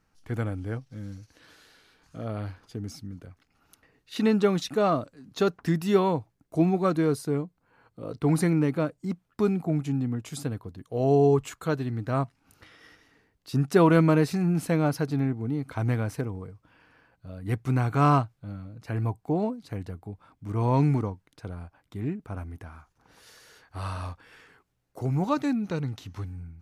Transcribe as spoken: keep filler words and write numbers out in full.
대단한데요. 예. 아, 재밌습니다. 신은정 씨가 저 드디어 고모가 되었어요. 어, 동생네가 이쁜 공주님을 출산했거든요. 오, 축하드립니다. 진짜 오랜만에 신생아 사진을 보니 감회가 새로워요. 어, 예쁜 아가 어, 잘 먹고 잘 자고 무럭무럭 자라길 바랍니다. 아, 고모가 된다는 기분